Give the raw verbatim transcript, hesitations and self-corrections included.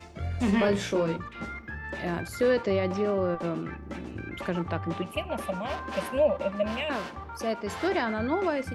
угу. большой. Все это я делаю, скажем так, интуитивно сама. То есть, ну, для меня вся эта история, она новая.